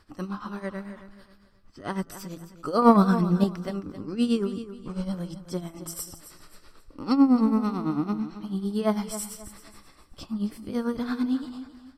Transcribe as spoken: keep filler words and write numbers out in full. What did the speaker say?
them harder. That's it. Go on, make them really, really dense. Mmm, yes. Can you feel it, honey?